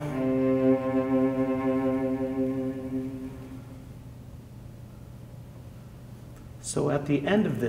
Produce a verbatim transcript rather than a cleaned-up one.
So at the end of this,